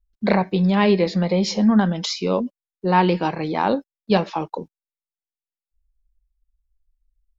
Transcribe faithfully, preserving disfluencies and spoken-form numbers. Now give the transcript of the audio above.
Rapinyaires mereixen una menció l'àliga reial i el falcó.